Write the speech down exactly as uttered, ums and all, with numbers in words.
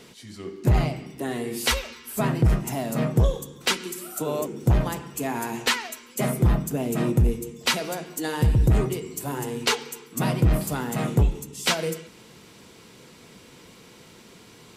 She's a bad thing, fine as hell, thick as fuck, oh my god, that's my baby. Caroline, you divine, mighty fine, shut it.